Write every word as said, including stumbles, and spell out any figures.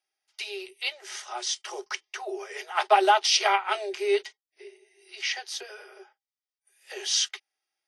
die Infrastruktur in Appalachia angeht, ich schätze, es